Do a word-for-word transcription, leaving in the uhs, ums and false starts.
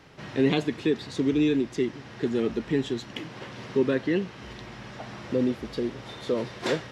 And it has the clips, so we don't need any tape because the, the pins just go back in. No need for tape. So, yeah.